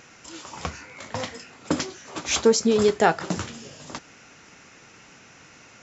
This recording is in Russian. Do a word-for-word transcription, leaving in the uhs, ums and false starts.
что с ней не так